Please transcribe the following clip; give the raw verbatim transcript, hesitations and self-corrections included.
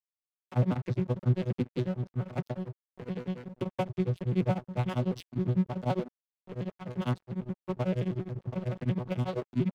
Además, es importante decir que ya no estamos agachando. Dos partidos en liga ganados y un empatado. Además, por el grupo de la tenemos ganado y